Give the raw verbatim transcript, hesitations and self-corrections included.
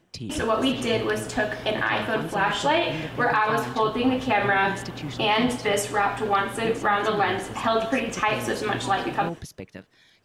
So what we did was took an iPhone flashlight where I was holding the camera and this wrapped once around the lens, held pretty tight so as much light could come. Perspective.